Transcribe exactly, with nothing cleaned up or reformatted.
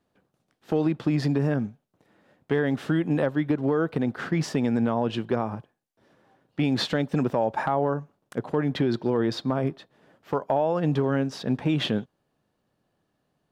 fully pleasing to him, bearing fruit in every good work and increasing in the knowledge of God, being strengthened with all power according to his glorious might, for all endurance and patience